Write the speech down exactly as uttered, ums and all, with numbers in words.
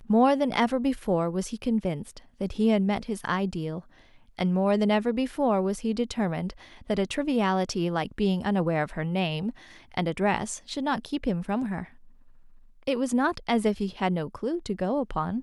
More than ever before was he convinced that he had met his ideal, and more than ever before was he determined that a triviality like being unaware of her name and address should not keep him from her. It was not as if he had no clue to go upon.